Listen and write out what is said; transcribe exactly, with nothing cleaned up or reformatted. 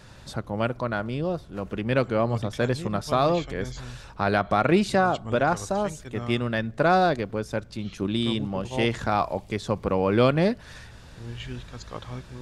A comer con amigos, lo primero que vamos a hacer es un asado, que es a la parrilla, brasas, que tiene una entrada que puede ser chinchulín, molleja o queso provolone.